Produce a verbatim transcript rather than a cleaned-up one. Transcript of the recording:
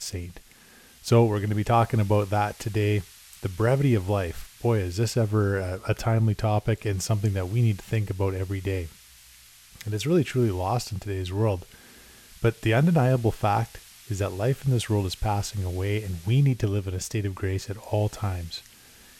saint. So we're going to be talking about that today. The brevity of life. Boy, is this ever a, a timely topic and something that we need to think about every day. And it's really truly lost in today's world. But the undeniable fact is that life in this world is passing away, and we need to live in a state of grace at all times.